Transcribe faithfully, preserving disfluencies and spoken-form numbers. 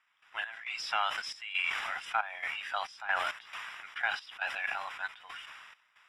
Whenever he saw the sea or fire he fell silent, impressed by their elemental